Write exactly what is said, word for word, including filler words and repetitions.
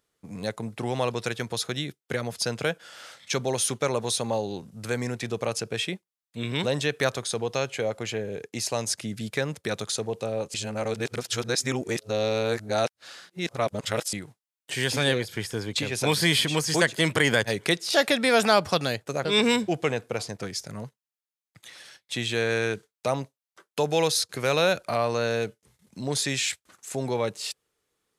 nejakom druhom alebo treťom poschodí, priamo v centre, čo bolo super, lebo som mal dve minúty do práce peši. Mm-hmm. Lenže piatok, sobota, čo je akože islandský víkend, piatok, sobota, že narode, čo destilu je tak i trábam šarciu. Čiže sa nevyspíš cez víkend. Sa musíš musíš buď, sa k tým pridať. Hej, keď, ja, keď bývaš na obchodnej. To tak, mm-hmm. Úplne presne to isté, no. Čiže tam to bolo skvelé, ale musíš fungovať